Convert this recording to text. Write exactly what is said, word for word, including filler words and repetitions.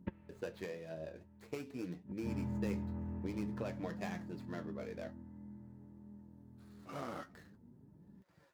such a uh, taking needy state. We need to collect more taxes from everybody there. Fuck.